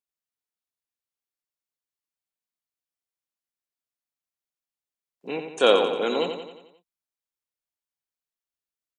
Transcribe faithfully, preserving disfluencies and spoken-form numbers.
Então, eu não